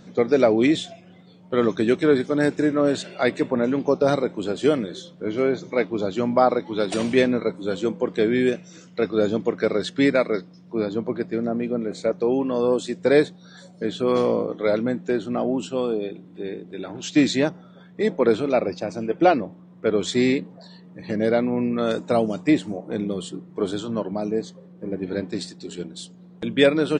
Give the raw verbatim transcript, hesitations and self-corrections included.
sector de la U I S, pero lo que yo quiero decir con ese trino es hay que ponerle un coto a esas recusaciones. Eso es recusación va, recusación viene, recusación porque vive, recusación porque respira, recusación porque tiene un amigo en el estrato uno, dos y tres. Eso realmente es un abuso de, de, de la justicia y por eso la rechazan de plano, pero sí generan un uh, traumatismo en los procesos normales en las diferentes instituciones. El viernes